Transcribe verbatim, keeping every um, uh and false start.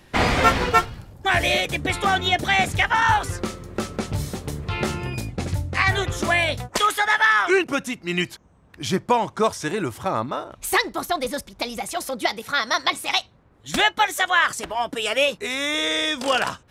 Allez, dépêche-toi, on y est presque, avance! À nous de jouer, tous en avant! Une petite minute. J'ai pas encore serré le frein à main. cinq pour cent des hospitalisations sont dues à des freins à main mal serrés. Je veux pas le savoir, c'est bon, on peut y aller. Et voilà.